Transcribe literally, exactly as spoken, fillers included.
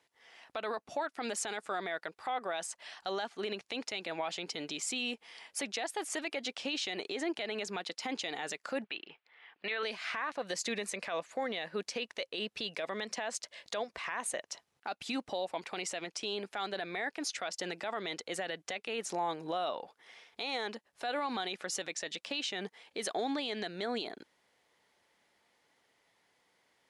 But a report from the Center for American Progress, a left-leaning think tank in Washington, D C, suggests that civic education isn't getting as much attention as it could be. Nearly half of the students in California who take the A P government test don't pass it. A Pew poll from twenty seventeen found that Americans' trust in the government is at a decades-long low, and federal money for civics education is only in the millions.